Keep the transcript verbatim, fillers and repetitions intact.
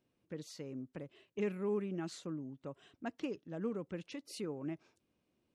per sempre, errori in assoluto, ma che la loro percezione